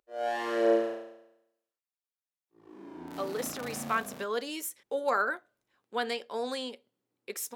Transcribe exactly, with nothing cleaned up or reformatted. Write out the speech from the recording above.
a list of responsibilities, or when they only explain